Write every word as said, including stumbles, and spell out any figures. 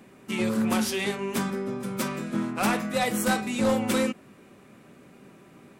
Их машин опять забьем мы.